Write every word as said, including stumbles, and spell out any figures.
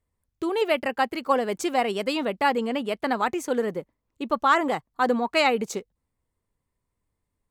துணி வெட்டுற கத்தரிக்கோல வச்சு வேற எதையும் வெட்டாதீங்கன்னு எத்தன வாட்டி சொல்லுறது, இப்ப பாருங்க அது மொக்கையாயிடுச்சு.